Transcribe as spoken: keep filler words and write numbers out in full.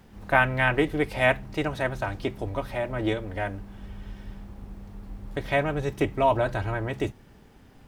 การงานที่ไปแคสที่ต้องใช้ภาษาอังกฤษผมก็แคสมาเยอะเหมือนกันไปแคสมาเป็นสิบรอบแล้วแต่ทำไมไม่ติด